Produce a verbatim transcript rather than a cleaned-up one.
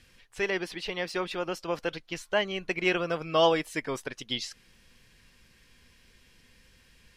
Цель обеспечения всеобщего доступа в Таджикистане интегрирована в новый цикл стратегических